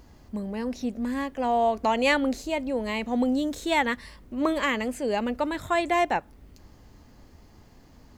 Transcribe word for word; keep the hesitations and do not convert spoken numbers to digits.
มึงไม่ต้องคิดมากหรอกตอนเนี้ยมึงเครียดอยู่ไงพอมึงยิ่งเครียดนะมึงอ่านหนังสือมันก็ไม่ค่อยได้แบบ